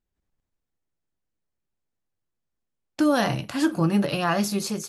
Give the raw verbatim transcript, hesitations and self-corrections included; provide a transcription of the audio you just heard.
对，它是国内的 A I，类似于 c h